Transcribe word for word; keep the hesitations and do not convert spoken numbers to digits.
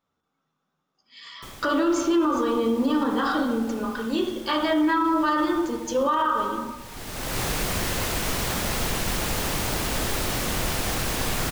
Qlunt timẓin-nni daxel n tmeqlit alamma uɣalent d tiwraɣin.